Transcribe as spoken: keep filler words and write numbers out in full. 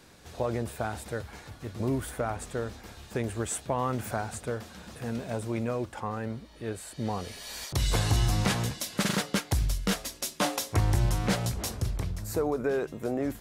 Plug in faster, it moves faster, things respond faster, and as we know, time is money. So with the, the new